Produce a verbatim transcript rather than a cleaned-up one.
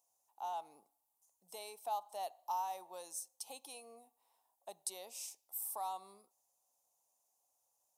Um, they felt that I was taking a dish from